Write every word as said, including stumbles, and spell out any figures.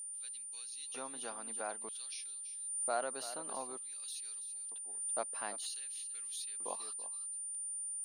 جام جهانی برگزار شد و عربستان آبروی آسیا را برد و پنج صفر به روسیه باخت.